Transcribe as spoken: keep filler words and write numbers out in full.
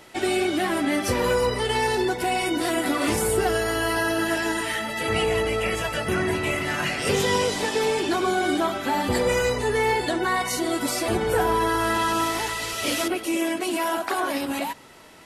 It can make you me up away with